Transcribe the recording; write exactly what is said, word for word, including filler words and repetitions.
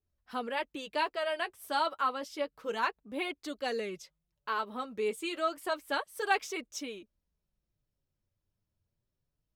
हमरा टीकाकरणक सभ आवश्यक खुराक भेटि चुकल अछि। आब हम बेसी रोगसभसँ सुरक्षित छी।